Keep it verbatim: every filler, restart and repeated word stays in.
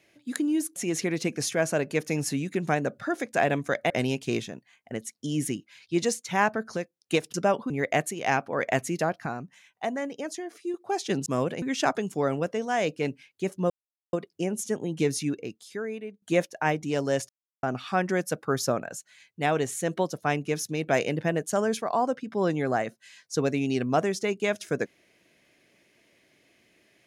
You can use Etsy is here to take the stress out of gifting so you can find the perfect item for any occasion. And it's easy. You just tap or click Gifts About Who in your Etsy app or Etsy dot com, and then answer a few questions mode and you're shopping for and what they like. And gift mode instantly gives you a curated gift idea list on hundreds of personas. Now it is simple to find gifts made by independent sellers for all the people in your life. So whether you need a Mother's Day gift for the